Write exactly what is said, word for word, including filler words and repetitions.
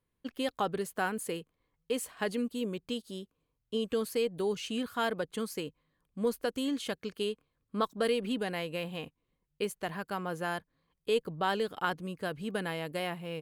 کے قبرستان سے اس حجم کی مٹی کی اینٹوں سے دو شیر خوار بچوں سے مستطیل شکل کے مقبرے بھی بنائے گئے ہیں اس طرح کا مزار ایک بالغ آدمی کا بھی بنایا گیا ہے ۔